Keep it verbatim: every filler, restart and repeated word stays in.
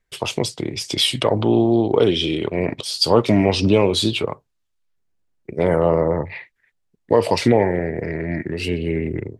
Franchement, c'était c'était super beau. Ouais, j'ai, on- c'est vrai qu'on mange bien aussi, tu vois. Mais, euh, ouais, franchement, on- j'ai